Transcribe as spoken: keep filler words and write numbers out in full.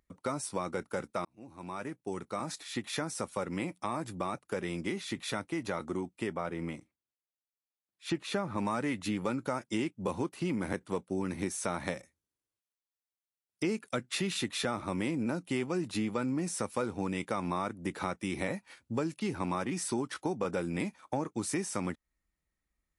आपका स्वागत करता हूं हमारे पॉडकास्ट शिक्षा सफर में। आज बात करेंगे शिक्षा के जागरूक के बारे में। शिक्षा हमारे जीवन का एक बहुत ही महत्वपूर्ण हिस्सा है। एक अच्छी शिक्षा हमें न केवल जीवन में सफल होने का मार्ग दिखाती है, बल्कि हमारी सोच को बदलने और उसे समझ